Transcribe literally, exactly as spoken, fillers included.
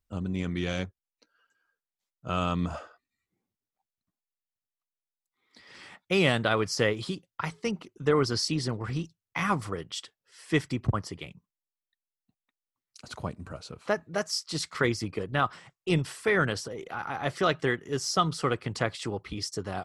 um, in the N B A. Um, and I would say he, I think there was a season where he averaged fifty points a game. That's quite impressive. That that's just crazy good. Now, in fairness, I, I feel like there is some sort of contextual piece to that